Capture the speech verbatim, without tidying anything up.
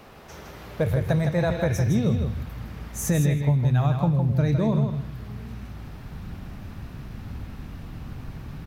Perfectamente era perseguido, se le condenaba como un traidor.